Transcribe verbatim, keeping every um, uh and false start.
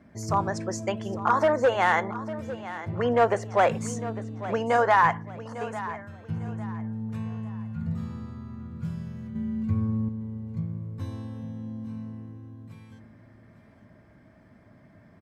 The psalmist was thinking, other than, other than we know this place. We know this place. We know that. We know that. We know that.